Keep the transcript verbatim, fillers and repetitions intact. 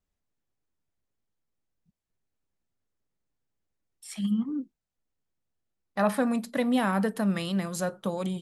Sim. Ela foi muito premiada também, né? Os atores.